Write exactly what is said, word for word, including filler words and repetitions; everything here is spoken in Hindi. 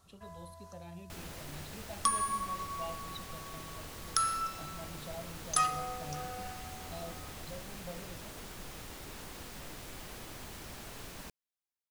बच्चों को दोस्त की तरह ही ट्रीट करना चाहिए ताकि वो अपनी हर एक बात उनसे कर पाएँ, अपना विचार उनके आगे रख पाएँ और जब वो बड़े